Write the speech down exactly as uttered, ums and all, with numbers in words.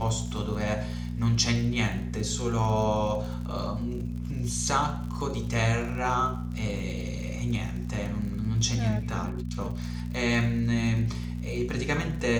posto dove non c'è niente, solo uh, un, un sacco di terra e, e niente, non, non c'è certo. nient'altro. E, e praticamente